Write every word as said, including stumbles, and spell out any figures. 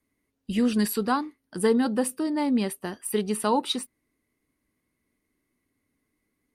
Южный Судан займет достойное место среди сообществ